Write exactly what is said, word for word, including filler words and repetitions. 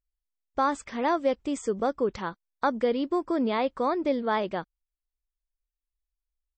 पास खड़ा व्यक्ति सुबह उठा, अब गरीबों को न्याय कौन दिलवाएगा।